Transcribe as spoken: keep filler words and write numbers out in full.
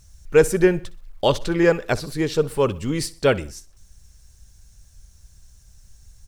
President, Australian association for Jewish studies.